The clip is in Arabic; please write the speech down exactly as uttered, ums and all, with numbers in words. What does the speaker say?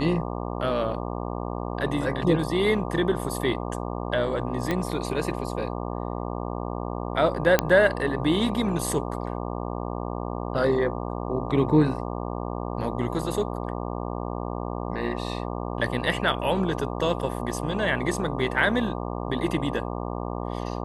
ايه؟ اه أدي... متأكد؟ ادينوزين تريبل فوسفات، او ادينوزين ث- ثلاثي الفوسفات. أو ده ده اللي بيجي من السكر. طيب والجلوكوز؟ ما هو الجلوكوز ده سكر. ماشي. لكن احنا عملة الطاقة في جسمنا، يعني جسمك بيتعامل بالاي تي بي ده.